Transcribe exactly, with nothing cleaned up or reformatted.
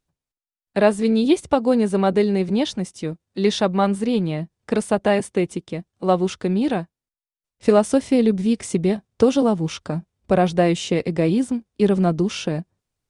Разве не есть погоня за модельной внешностью лишь обман зрения, красота эстетики, ловушка мира? Философия любви к себе тоже ловушка, порождающая эгоизм и равнодушие,